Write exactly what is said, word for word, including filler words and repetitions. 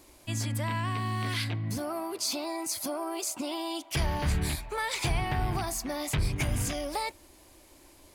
Blue jeans, blue sneaker. My hair was much cause you let